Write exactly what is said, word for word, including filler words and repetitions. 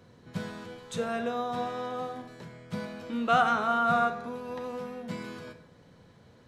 चलो बापू